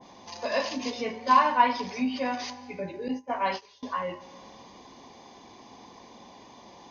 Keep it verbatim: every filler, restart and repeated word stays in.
veröffentlichte zahlreiche Bücher über die österreichischen Alpen.